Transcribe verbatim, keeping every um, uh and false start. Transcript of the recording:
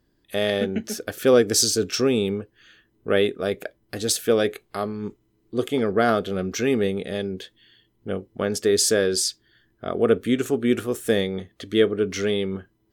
And I feel like this is a dream, right? Like, I just feel like I'm looking around and I'm dreaming, and, you know, Wednesday says, uh, what a beautiful, beautiful thing to be able to dream